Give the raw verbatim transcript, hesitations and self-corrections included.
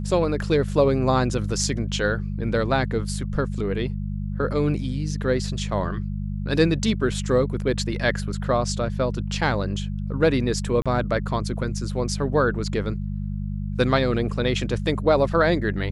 saw in the clear flowing lines of the signature, in their lack of superfluity, her own ease, grace, and charm. And in the deeper stroke with which the X was crossed, I felt a challenge, a readiness to abide by consequences once her word was given. Then my own inclination to think well of her angered me.